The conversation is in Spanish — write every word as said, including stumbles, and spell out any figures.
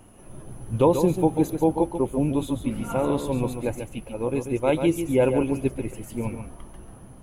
Dos enfoques poco profundos utilizados son los clasificadores de valles y árboles de precesión.